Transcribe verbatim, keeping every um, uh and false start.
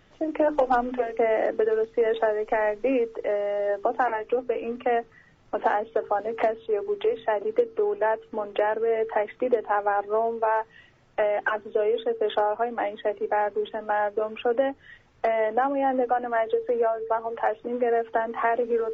چون که خب همونطور که به درستی اشاره کردید با توجه به اینکه متاسفانه کسری بودجه شدید دولت منجر به تشدید تورم و افزایش فشارهای معیشتی بر دوش مردم شده، نمایندگان مجلس یازدهم تصمیم گرفتند طرحی رو